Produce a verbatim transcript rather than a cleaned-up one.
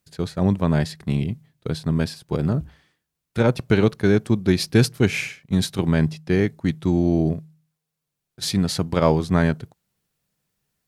цел само дванайсет книги, т.е. на месец по една, трябва ти период, където да изтестваш инструментите, които си насъбрал, знанията,